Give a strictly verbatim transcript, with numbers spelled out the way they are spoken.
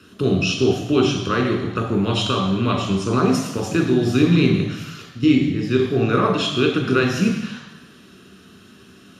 в том, что в Польше пройдет вот такой масштабный марш националистов, последовало заявление деятелей из Верховной Рады, что это грозит